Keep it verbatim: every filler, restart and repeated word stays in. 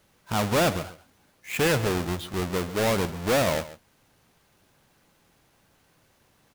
However, shareholders were rewarded well